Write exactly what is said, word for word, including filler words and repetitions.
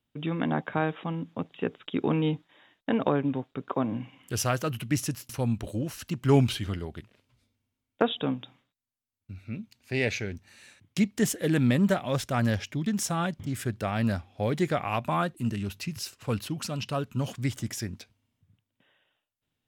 Studium in der Karl von Ossietzky Uni in Oldenburg begonnen. Das heißt also, du bist jetzt vom Beruf Diplompsychologin? Das stimmt. Mhm, sehr schön. Gibt es Elemente aus deiner Studienzeit, die für deine heutige Arbeit in der Justizvollzugsanstalt noch wichtig sind?